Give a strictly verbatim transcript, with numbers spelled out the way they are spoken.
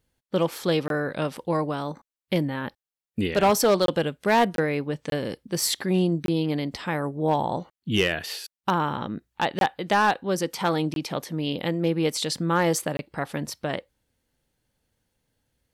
little flavor of Orwell in that. Yeah. But also a little bit of Bradbury with the, the screen being an entire wall. Yes. Um, I, that that was a telling detail to me, and maybe it's just my aesthetic preference, but